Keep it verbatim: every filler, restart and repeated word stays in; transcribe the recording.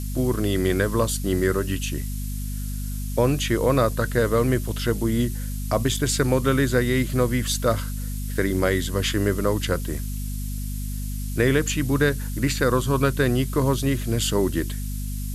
podpůrnými nevlastními rodiči. On či ona také velmi potřebují, abyste se modlili za jejich nový vztah, který mají s vašimi vnoučaty. Nejlepší bude, když se rozhodnete nikoho z nich nesoudit.